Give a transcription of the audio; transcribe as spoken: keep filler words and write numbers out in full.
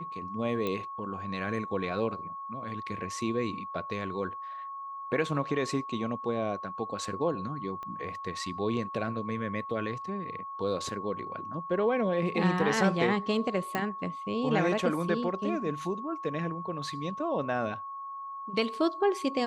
que el nueve es por lo general el goleador, digamos, ¿no? Es el que recibe y, y patea el gol. Pero eso no quiere decir que yo no pueda tampoco hacer gol, ¿no? Yo, este, si voy entrando y me meto al este, eh, puedo hacer gol igual, ¿no? Pero bueno, es, es Ah, interesante. ya, qué interesante. Sí, ¿Vos la has verdad hecho que algún sí. deporte Qué... del fútbol? ¿Tenés algún conocimiento o nada? Del fútbol sí tengo